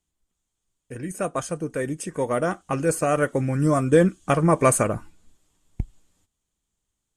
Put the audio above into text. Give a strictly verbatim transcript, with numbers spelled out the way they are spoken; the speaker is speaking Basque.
Eliza pasatuta iritsiko gara Alde Zaharreko muinoan den Arma plazara.